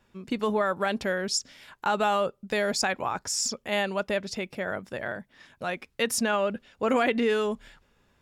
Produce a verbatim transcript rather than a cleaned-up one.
people who are renters about their sidewalks and what they have to take care of there. Like, it snowed. What do I do?